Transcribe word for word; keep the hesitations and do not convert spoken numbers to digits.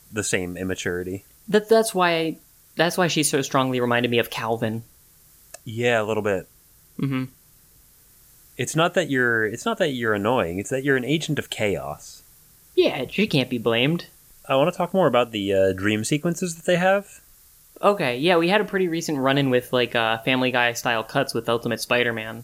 the same immaturity. That that's why that's why she so strongly reminded me of Calvin. Yeah, a little bit. Mm-hmm. It's not that you're it's not that you're annoying, it's that you're an agent of chaos. Yeah, she can't be blamed. I want to talk more about the uh, dream sequences that they have. Okay, yeah, we had a pretty recent run-in with, like, uh, Family Guy-style cuts with Ultimate Spider-Man.